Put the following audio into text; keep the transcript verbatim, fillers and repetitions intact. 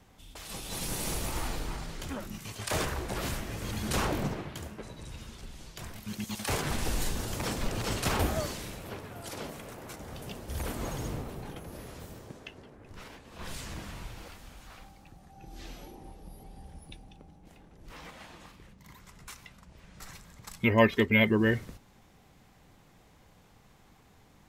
They're hard scoping out, Burberry.